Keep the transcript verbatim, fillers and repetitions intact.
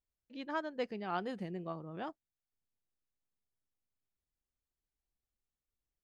긴 하는데 그냥 안 해도 되는 거야, 그러면?